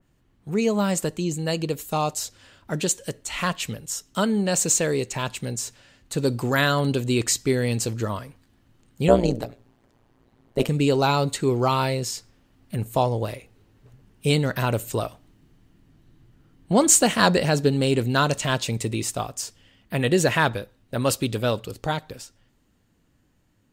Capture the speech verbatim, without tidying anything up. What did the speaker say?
Realize that these negative thoughts are just attachments, unnecessary attachments to the ground of the experience of drawing. You don't need them. They can be allowed to arise and fall away, in or out of flow. Once the habit has been made of not attaching to these thoughts, and it is a habit that must be developed with practice,